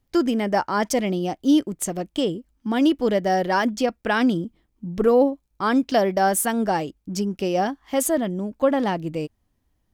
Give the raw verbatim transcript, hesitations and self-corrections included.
ಹತ್ತು ದಿನದ ಆಚರಣೆಯ ಈ ಉತ್ಸವಕ್ಕೆ ಮಣಿಪುರದ ರಾಜ್ಯ ಪ್ರಾಣಿ ಬ್ರೋ ಆಂಟ್ಲರ್ಡ ಸಂಗಾಯ್ ಜಿಂಕೆಯ ಹೆಸರನ್ನು ಕೊಡಲಾಗಿದೆ.